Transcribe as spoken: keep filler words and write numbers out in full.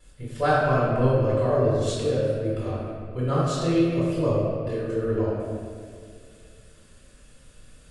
A flat-bottomed boat like our little skiff we got would not stay afloat there very long.